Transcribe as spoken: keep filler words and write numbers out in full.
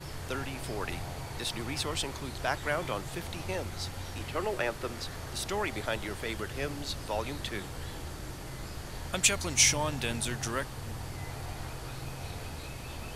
thirty forty. This new resource includes background on fifty hymns, eternal anthems, the story behind your favorite hymns, Volume two. I'm Chaplain Sean Denzer, direct